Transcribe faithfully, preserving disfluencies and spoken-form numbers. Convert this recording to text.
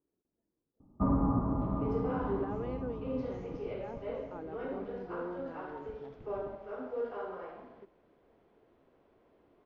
El ave lo invita en este caso a la forma de una habitación.